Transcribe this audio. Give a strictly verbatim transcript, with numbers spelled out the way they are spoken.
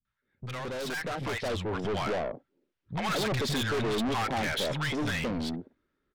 But are the sacrifices worthwhile? I want us to consider in this podcast three things